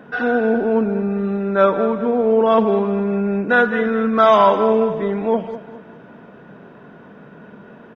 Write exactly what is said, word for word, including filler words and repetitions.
آتوهن أجورهن بالمعروف محسنين